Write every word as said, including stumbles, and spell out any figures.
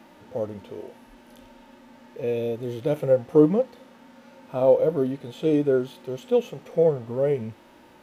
parting tool. And there's a definite improvement. However, you can see there's there's still some torn grain